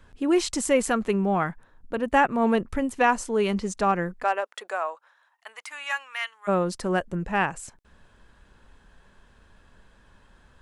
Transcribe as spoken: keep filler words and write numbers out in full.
He wished to say something more, but at that moment Prince Vasily and his daughter got up to go, and the two young men rose to let them pass.